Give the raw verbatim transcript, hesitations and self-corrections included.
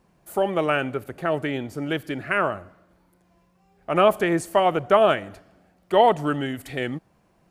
from the land of the Chaldeans and lived in Haran. And after his father died, God removed him